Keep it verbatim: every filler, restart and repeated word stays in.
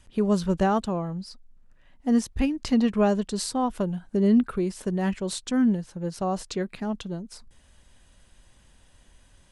He was without arms, and his paint tended rather to soften than increase the natural sternness of his austere countenance.